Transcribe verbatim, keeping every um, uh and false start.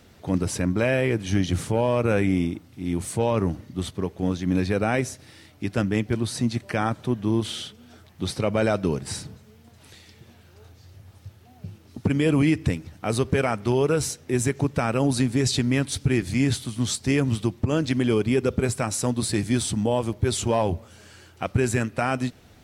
quando a Assembleia de Juiz de Fora e, e o Fórum dos PROCONs de Minas Gerais e também pelo Sindicato dos, dos Trabalhadores. O primeiro item, as operadoras executarão os investimentos previstos nos termos do Plano de Melhoria da Prestação do Serviço Móvel Pessoal, apresentado